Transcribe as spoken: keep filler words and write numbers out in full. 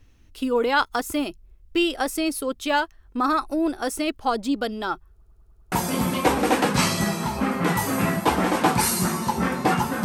खियोड़ेआ असें भी असें सोचेआ महां हून असें फौजी बनना।